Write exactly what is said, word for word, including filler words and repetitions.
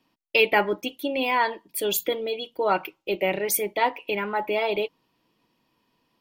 Eta botikinean txosten medikoak eta errezetak eramatea ere gauza da.